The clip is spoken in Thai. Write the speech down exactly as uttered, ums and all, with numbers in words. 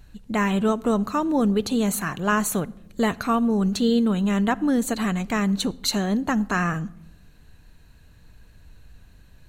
ได้รวบรวมข้อมูลวิทยาศาสตร์ล่าสุดและข้อมูลที่หน่วยงานรับมือสถานการณ์ฉุกเฉินต่างๆ